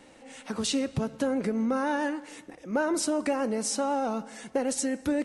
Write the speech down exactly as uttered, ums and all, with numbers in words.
하고 싶었던 그 말 나의 마음속 안에서 나를 슬프게